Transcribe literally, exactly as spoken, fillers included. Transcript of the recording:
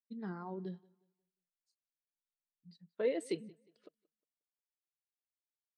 Rinalda. Foi assim